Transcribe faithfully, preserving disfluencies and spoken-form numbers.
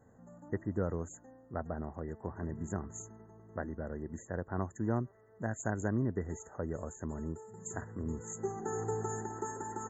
اپیداروس و بناهای کهن بیزانس، ولی برای بیشتر پناهجویان در سرزمین بهشت‌های آسمانی سهمی نیست.